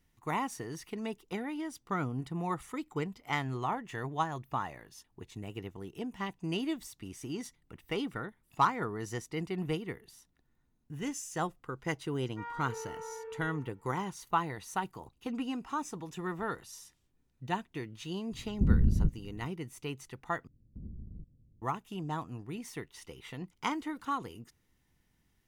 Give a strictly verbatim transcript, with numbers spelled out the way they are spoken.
Grasses can make areas prone to more frequent and larger wildfires, which negatively impact native species but favor fire-resistant invaders. This self-perpetuating process, termed a grass fire cycle, can be impossible to reverse. Doctor Gene Chambers of the United States Department Rocky Mountain Research Station and her colleagues